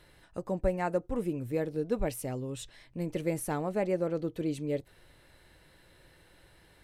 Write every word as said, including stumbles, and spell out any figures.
acompanhada por vinho verde de Barcelos. Na intervenção, a vereadora do Turismo e